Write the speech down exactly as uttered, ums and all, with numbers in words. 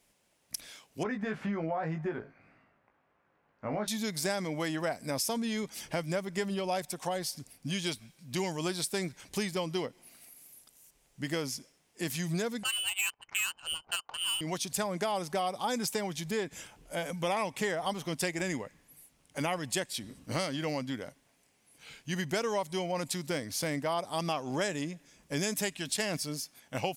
what he did for you and why he did it. I want you to examine where you're at. Now, some of you have never given your life to Christ. You're just doing religious things. Please don't do it. Because if you've never, what you're telling God is, God, I understand what you did, uh, but I don't care. I'm just going to take it anyway. And I reject you. Uh-huh, you don't want to do that. You'd be better off doing one or two things, saying, God, I'm not ready, and then take your chances and hope